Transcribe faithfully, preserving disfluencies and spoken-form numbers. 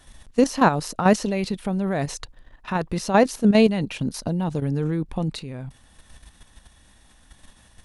This house, isolated from the rest, had besides the main entrance another in the Rue Pontier.